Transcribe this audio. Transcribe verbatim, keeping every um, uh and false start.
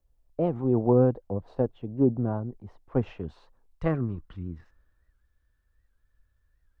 Every word of such a good man is precious. Tell me, please.